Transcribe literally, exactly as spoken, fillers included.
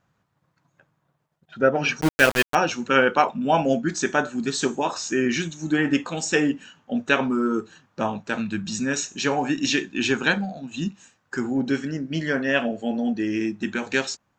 Tout d'abord, je vous permets pas, je vous permets pas. Moi, mon but, c'est pas de vous décevoir, c'est juste de vous donner des conseils en termes, euh, ben, en termes de business. J'ai envie, j'ai j'ai vraiment envie que vous deveniez millionnaire en vendant des, des burgers.